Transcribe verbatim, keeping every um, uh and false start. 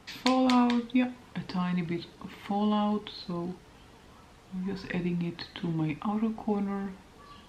fallout, yeah, a tiny bit of fallout, so I'm just adding it to my outer corner